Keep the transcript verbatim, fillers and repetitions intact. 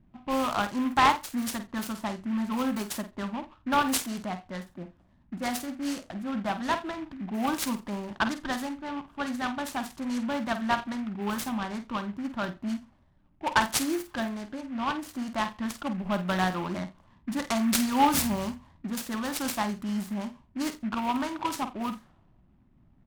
आप इम्पैक्ट देख सकते हो, सोसाइटी में रोल देख सकते हो नॉन स्टेट एक्टर्स के। जैसे कि जो डेवलपमेंट गोल्स होते हैं अभी प्रेजेंट में, for example sustainable development goals हमारे ट्वेंटी थर्टी को अचीव करने पे नॉन स्टेट एक्टर्स का बहुत बड़ा रोल है। जो एनजीओज हैं, जो सिविल सोसाइटीज़ हैं, ये गवर्नमेंट को सपोर्ट